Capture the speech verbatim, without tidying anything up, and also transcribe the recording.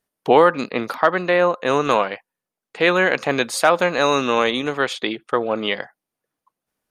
Born in Carbondale, Illinois, Taylor attended Southern Illinois University for one year.